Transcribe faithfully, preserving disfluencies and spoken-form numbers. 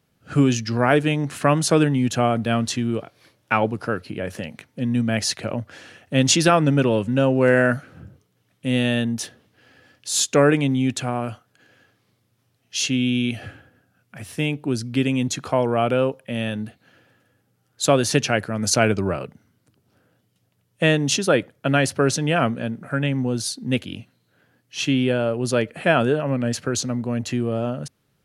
who is driving from southern Utah down to Albuquerque, I think, in New Mexico. And she's out in the middle of nowhere. And starting in Utah, she, I think, was getting into Colorado and saw this hitchhiker on the side of the road. And she's like a nice person. Yeah. And her name was Nikki. She uh, was like, hey, I'm a nice person. I'm going to uh,